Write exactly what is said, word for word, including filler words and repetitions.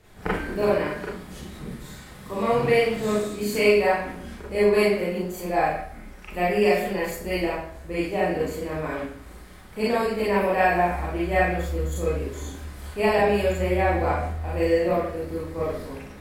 Dona, como un vento xisega, eu vente nin chegar, trarías unha estrela beillándose na man. Que noite enamorada a brillar nos teus ollos, que alabíos de agua alrededor do teu corpo.